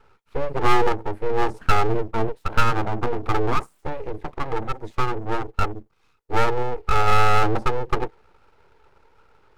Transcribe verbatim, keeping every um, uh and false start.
في جيرانك وفي ناس حواليك بقالك شقاوة ربنا يكرم، بس الفكرة إن محدش يعرف جوه القلب. يعني آه مثلا أنت